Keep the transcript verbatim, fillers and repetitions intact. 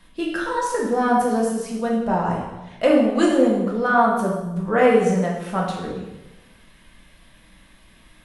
He cast a glance at us as he went by, a withering glance of brazen effrontery.